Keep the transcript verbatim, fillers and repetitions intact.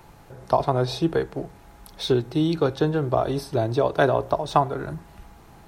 岛上的西北部，是第一个真正把伊斯兰教带到岛上的人。